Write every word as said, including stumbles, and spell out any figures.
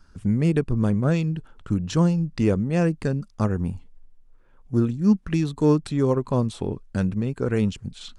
I've made up my mind to join the American Army. Will you please go to your consul and make arrangements